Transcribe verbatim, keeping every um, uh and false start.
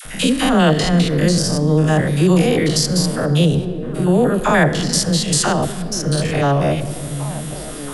PayPal Andrew is a little better. You pay your distance for me. You work hard to distance yourself. So that's the way.